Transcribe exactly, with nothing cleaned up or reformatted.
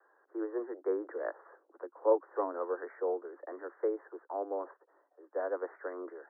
She was in her day dress, with a cloak thrown over her shoulders, and her face was almost as that of a stranger.